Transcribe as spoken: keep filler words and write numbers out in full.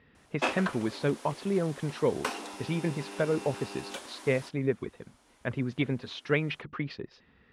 His temper was so utterly uncontrolled that even his fellow officers could scarcely live with him, and he was given to strange caprices.